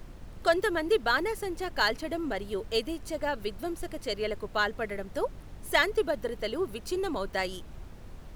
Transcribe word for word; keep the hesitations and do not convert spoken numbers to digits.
కొంతమంది బాణాసంచా కాల్చడం మరియు యథేచ్ఛగా విధ్వంసక చర్యలకు పాల్పడడంతో శాంతిభద్రతలు విచ్ఛిన్నమవుతాయి.